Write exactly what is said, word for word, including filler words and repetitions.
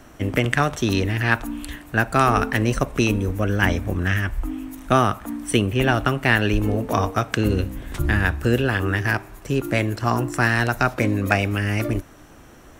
เห็นเป็นข้าวจี่นะครับแล้วก็อันนี้เขาปีนอยู่บนไหล่ผมนะครับก็สิ่งที่เราต้องการรีมูฟออกก็คืออ่าพื้นหลังนะครับที่เป็นท้องฟ้าแล้วก็เป็นใบไม้เป็น